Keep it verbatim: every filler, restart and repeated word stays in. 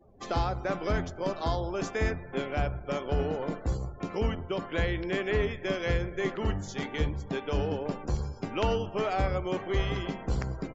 Staat Den Brugstrot alles dit de rep en roer. Groeit door klein in iedereen, die goed zich in de door. Lol voor arm of vrij.